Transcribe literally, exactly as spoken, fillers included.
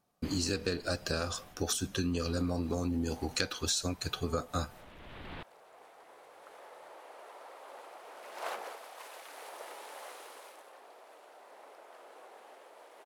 Isabelle Attard, pour soutenir l'amendement numéro quatre cent quatre-vingt-un.